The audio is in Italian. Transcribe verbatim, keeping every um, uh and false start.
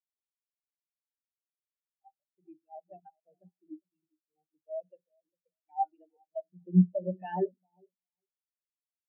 Mi piace, è una cosa assolutamente, mi piace, è pescabile dal punto di vista vocale.